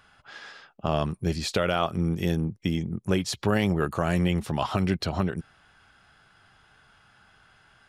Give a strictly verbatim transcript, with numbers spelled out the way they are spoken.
Um, if you start out in, in the late spring, we were grinding from one hundred to one hundred.